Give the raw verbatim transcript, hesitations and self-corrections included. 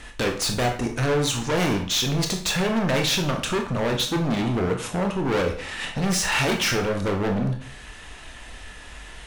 Dotes about the Earl's rage and his determination not to acknowledge the new Lord Fauntleroy, and his hatred of the woman